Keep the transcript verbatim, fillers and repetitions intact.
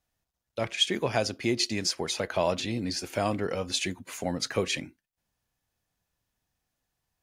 Doctor Striegel has a P H D in sports psychology, and he's the founder of the Striegel Performance Coaching.